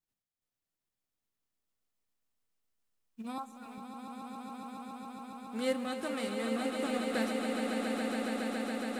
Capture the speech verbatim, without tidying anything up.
Nossa, minha irmã também, minha irmã também.